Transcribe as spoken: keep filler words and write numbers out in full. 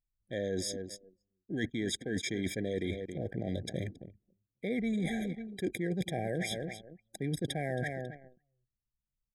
as Ricky is crew chief and Eddie working on the team. Eddie took care of the tires. He was the tire